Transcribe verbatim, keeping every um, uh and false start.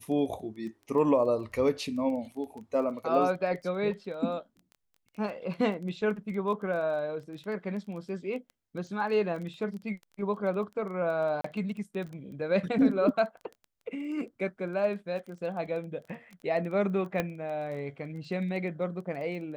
منفوخ وبيترولوا على الكاوتش ان هو منفوخ وبتاع لما كان اه لابس بتاع الكاوتش اه مش شرط تيجي بكره يا أستاذ- مش فاكر كان اسمه استاذ ايه، بس ما علينا. مش شرط تيجي بكره يا دكتور، آه، اكيد ليك استبن ده فاهم اللي هو كانت كلها افيهات بصراحه جامده. يعني برضو كان آه، كان هشام ماجد برضو كان قايل